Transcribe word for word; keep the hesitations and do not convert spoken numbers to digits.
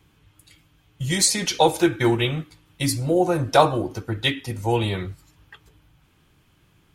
Usage of the building is more than double the predicted volume.